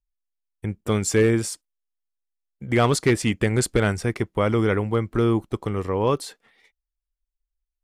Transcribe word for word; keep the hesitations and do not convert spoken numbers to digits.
Entonces, digamos que sí tengo esperanza de que pueda lograr un buen producto con los robots.